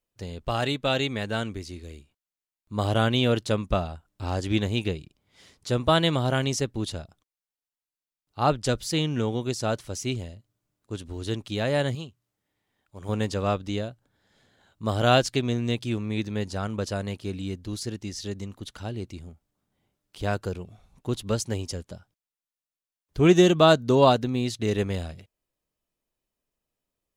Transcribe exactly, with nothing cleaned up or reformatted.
पारी पारी मैदान भेजी गई। महारानी और चंपा आज भी नहीं गई। चंपा ने महारानी से पूछा, आप जब से इन लोगों के साथ फंसी हैं, कुछ भोजन किया या नहीं? उन्होंने जवाब दिया, महाराज के मिलने की उम्मीद में जान बचाने के लिए दूसरे तीसरे दिन कुछ खा लेती हूँ। क्या करूँ, कुछ बस नहीं चलता। थोड़ी देर बाद दो आदमी इस डेरे में आए।